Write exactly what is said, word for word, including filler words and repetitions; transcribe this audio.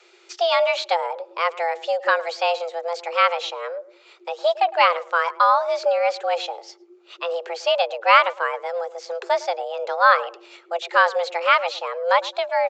Stee understood, after a few conversations with Mister Havisham, that he could gratify all his nearest wishes, and he proceeded to gratify them with a simplicity and delight which caused Mister Havisham much diversion.